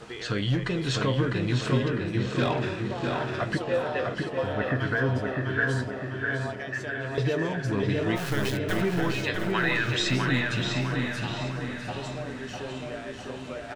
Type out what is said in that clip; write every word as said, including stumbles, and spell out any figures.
So you can discover the new flavor, the new film, which is available, which is available, which is available. The demo will be refreshed every morning at one a m C E T.